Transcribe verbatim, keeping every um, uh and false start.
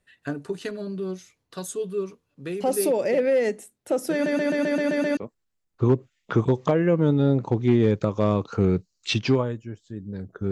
Yani Pokemon'dur, Taso'dur, Beyblade. 타소, evet. 타소요. 그거 그거 깔려면은 거기에다가 그 지주화 해줄 수 있는 그